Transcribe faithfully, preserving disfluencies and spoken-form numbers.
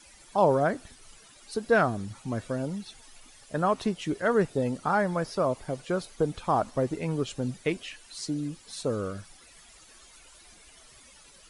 All right, sit down, my friends, and I'll teach you everything I myself have just been taught by the Englishman H C Sir.